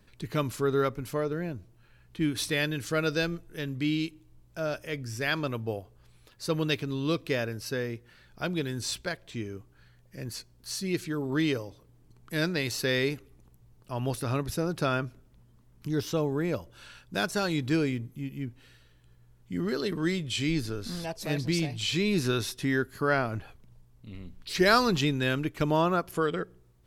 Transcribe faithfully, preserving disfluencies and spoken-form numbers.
to come further up and farther in, to stand in front of them and be uh, examinable, someone they can look at and say, I'm going to inspect you and see if you're real. And they say, almost one hundred percent of the time, you're so real. That's how you do it. You you you, you really read Jesus mm, and be Jesus to your crowd, mm-hmm. challenging them to come on up further